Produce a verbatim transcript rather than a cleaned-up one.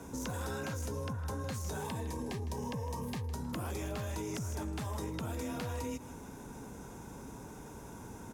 За разлуку, за любовь, поговори со мной, поговори.